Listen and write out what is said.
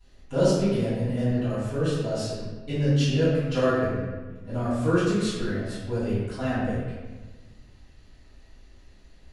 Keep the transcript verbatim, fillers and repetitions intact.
Thus began and ended our first lesson in the Chinook jargon and our first experience with a clambake.